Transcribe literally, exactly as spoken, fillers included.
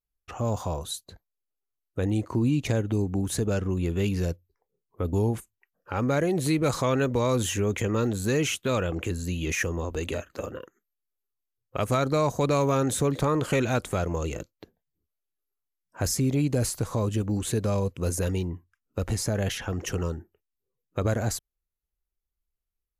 ها خواست و نیکویی کرد و بوسه بر روی وی زد و گفت هم بر این زی به خانه باز شو که من زشت دارم که زی شما بگردانم و فردا خداوند سلطان خلعت فرماید. حصیری دست خواجه بوسه داد و زمین و پسرش همچنان و بر اسب